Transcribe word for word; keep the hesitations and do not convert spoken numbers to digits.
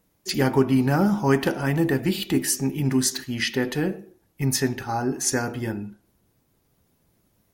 Jagodina heute eine der wichtigsten Industriestädte in Zentralserbien.